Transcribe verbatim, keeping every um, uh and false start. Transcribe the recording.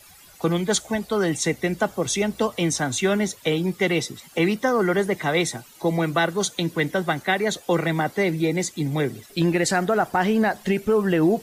con un descuento del setenta por ciento en sanciones e intereses. Evita dolores de cabeza, como embargos en cuentas bancarias o remate de bienes inmuebles, ingresando a la página doble u doble u doble u